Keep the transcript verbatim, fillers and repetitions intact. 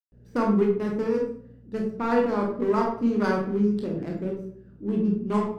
some witnesses, despite our proactive outreach and efforts, we did not